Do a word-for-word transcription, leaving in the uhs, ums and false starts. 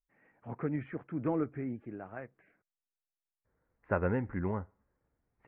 reconnu surtout dans le pays qui l'arrête. Ça va même plus loin.